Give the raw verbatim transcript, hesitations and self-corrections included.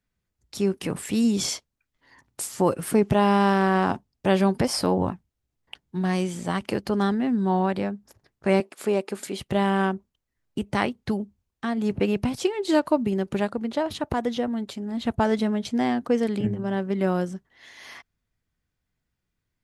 que o que eu fiz foi, foi pra, pra João Pessoa. Mas a que eu tô na memória foi a, foi a que eu fiz pra Itaitu. Ali, eu peguei pertinho de Jacobina. Por Jacobina já é Chapada Diamantina, né? Chapada Diamantina é uma coisa linda, e Uhum. maravilhosa.